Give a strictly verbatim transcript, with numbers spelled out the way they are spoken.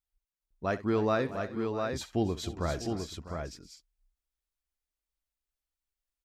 Like real life, like real life, is full of surprises. Full of surprises.